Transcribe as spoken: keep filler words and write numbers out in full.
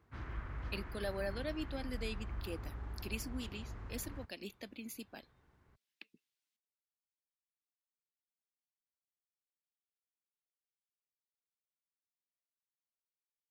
El colaborador habitual de David Guetta, Chris Willis, es el vocalista principal.